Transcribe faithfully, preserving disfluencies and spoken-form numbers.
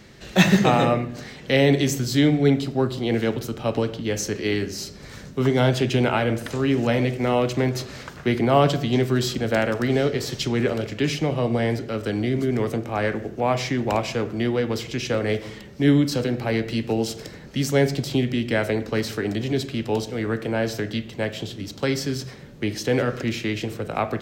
um, and is the Zoom link working and available to the public? Yes, it is. Moving on to agenda item three, land acknowledgement. We acknowledge that the University of Nevada, Reno is situated on the traditional homelands of the Numu, Northern Paiute, Washoe, Washoe, Niue, Western Shoshone, Nuwu, Southern Paiute peoples. These lands continue to be a gathering place for Indigenous peoples, and we recognize their deep connections to these places. We extend our appreciation for the opportunity